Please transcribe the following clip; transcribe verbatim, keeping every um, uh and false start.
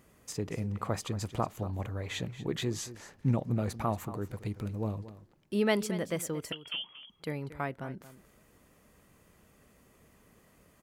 in questions of platform moderation, which is not the most powerful group of people in the world. You mentioned that this all took during Pride Month.